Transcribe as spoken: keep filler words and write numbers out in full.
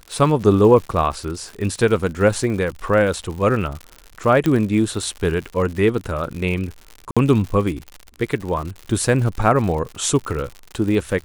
Some of the lower classes, instead of addressing their prayers to Varuna, try to induce a spirit or devata named Kundumpavi, picket one, to send her paramour Sukra to the effect